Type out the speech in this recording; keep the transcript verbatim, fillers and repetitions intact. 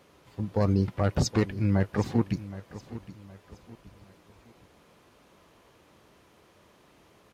Football League participate in Metro Footy.